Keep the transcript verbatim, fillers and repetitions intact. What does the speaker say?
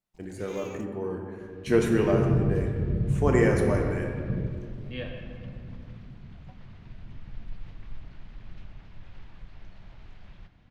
And he said a lot of people are just realizing today. Funny ass white man. Yeah.